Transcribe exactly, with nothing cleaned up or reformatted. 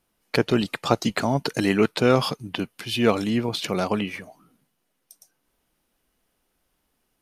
Catholique pratiquante, elle est l'auteure de plusieurs livres sur la religion.